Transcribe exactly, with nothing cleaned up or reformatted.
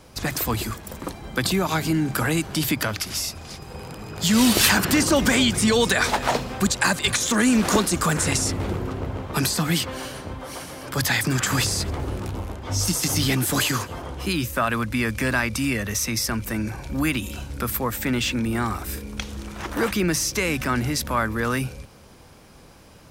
Respect for you, but you are in great difficulties. You have disobeyed the order, which have extreme consequences. I'm sorry, but I have no choice. This is the end for you. He thought it would be a good idea to say something witty before finishing me off. Rookie mistake on his part, really.